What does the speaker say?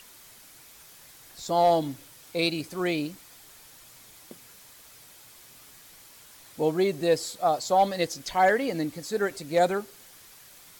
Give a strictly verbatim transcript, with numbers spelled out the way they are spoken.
Psalm eighty-three. We'll read this uh, psalm in its entirety and then consider it together.